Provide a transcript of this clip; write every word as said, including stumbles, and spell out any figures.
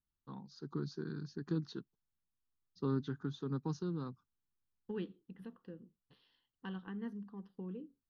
Non, c'est quoi, c'est c'est quel type? Ça veut dire que ce n'est pas sévère. Oui, exactement. Alors, un asthme contrôlé.